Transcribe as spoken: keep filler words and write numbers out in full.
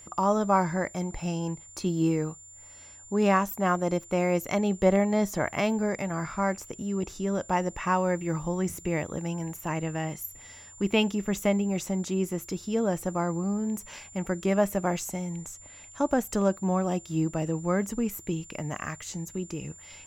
all of our hurt and pain to you. We ask now that if there is any bitterness or anger in our hearts, that you would heal it by the power of your Holy Spirit living inside of us. We thank you for sending your son Jesus to heal us of our wounds and forgive us of our sins. Help us to look more like you by the words we speak and the actions we do.